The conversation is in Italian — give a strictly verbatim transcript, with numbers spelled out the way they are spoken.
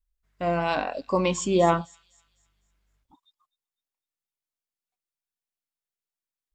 eh, come sia.